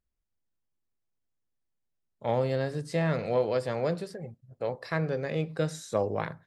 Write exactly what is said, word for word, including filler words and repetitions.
哦，原来是这样。我我想问，就是你都看的那一个手啊，